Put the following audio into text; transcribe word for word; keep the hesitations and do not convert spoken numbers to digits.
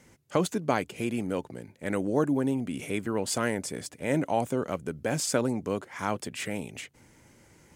Hosted by Katie Milkman, an award-winning behavioral scientist and author of the best-selling book How to Change.